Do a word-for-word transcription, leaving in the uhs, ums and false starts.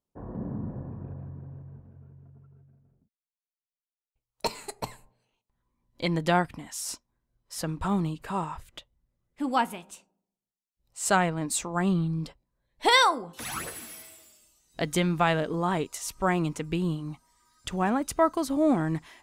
In the darkness, some pony coughed. Who was it? Silence reigned. Who? A dim violet light sprang into being. Twilight Sparkle's horn